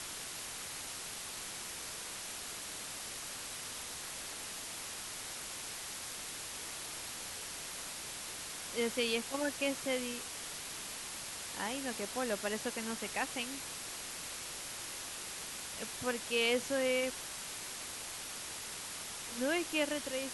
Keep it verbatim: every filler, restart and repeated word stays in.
Y así, y es como que se di... Ay, no, qué polo, para eso que no se casen. Eh, Porque eso es... No es que es re